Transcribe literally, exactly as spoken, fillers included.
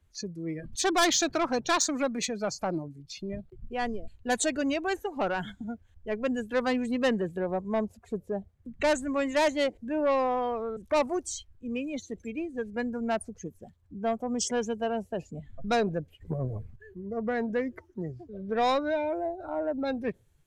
decyduje. Trzeba jeszcze trochę czasu, żeby się zastanowić, nie? Ja nie. Dlaczego nie? Bo jestem chora. Jak będę zdrowa, już nie będę zdrowa, bo mam cukrzycę. W każdym bądź razie było powódź i mnie nie szczepili ze względu na cukrzycę. No to myślę, że teraz też nie. Będę przyjmował. No będę i koniec. Zdrowy, ale, ale będę